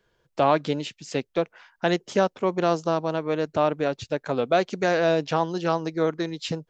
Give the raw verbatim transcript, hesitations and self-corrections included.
Daha geniş bir sektör. Hani tiyatro biraz daha bana böyle dar bir açıda kalıyor. Belki bir, e, canlı canlı gördüğün için